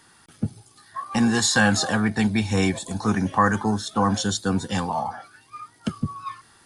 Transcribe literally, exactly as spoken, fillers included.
In this sense, everything behaves, including particles, storm systems, and law.